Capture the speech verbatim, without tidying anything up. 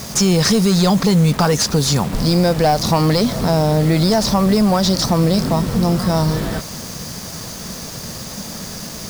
Été réveillé en pleine nuit par l'explosion. L'immeuble a tremblé, euh, le lit a tremblé, moi j'ai tremblé quoi. Donc, euh...